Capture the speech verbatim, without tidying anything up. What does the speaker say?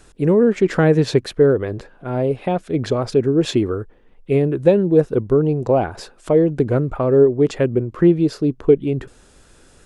In order to try this experiment, I half exhausted a receiver, and then with a burning glass, fired the gunpowder which had been previously put into